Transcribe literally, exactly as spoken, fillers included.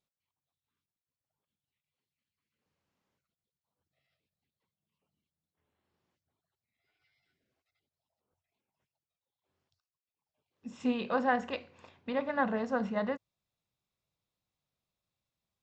Sí, o sea, es que mira que en las redes sociales